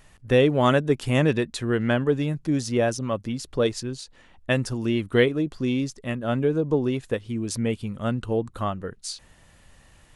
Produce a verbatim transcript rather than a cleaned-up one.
They wanted the candidate to remember the enthusiasm of these places and to leave greatly pleased and under the belief that he was making untold converts.